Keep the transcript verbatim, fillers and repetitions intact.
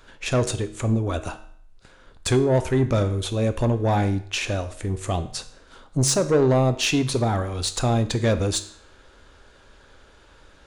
sheltered it from the weather. Two or three bows lay upon a wide shelf in front, and several large sheaves of arrows tied together